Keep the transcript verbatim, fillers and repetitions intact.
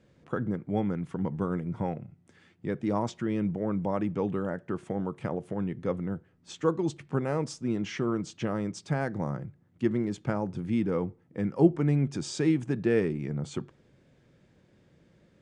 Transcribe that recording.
pregnant woman from a burning home. Yet the Austrian-born bodybuilder, actor, former California governor struggles to pronounce the insurance giant's tagline, giving his pal DeVito an opening to save the day in a surprise.